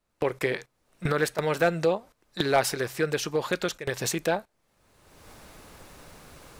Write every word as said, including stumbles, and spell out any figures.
porque no le estamos dando la selección de subobjetos que necesita